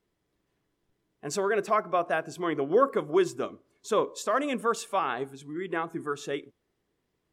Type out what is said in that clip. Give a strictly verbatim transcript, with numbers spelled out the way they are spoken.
And so we're going to talk about that this morning, the work of wisdom. So starting in verse five, as we read down through verse eight,